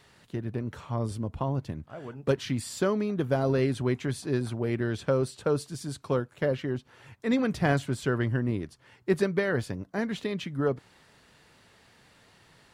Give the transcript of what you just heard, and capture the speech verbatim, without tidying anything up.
and cosmopolitan. I wouldn't. But she's so mean to valets, waitresses, waiters, hosts, hostesses, clerks, cashiers, anyone tasked with serving her needs. It's embarrassing. I understand she grew up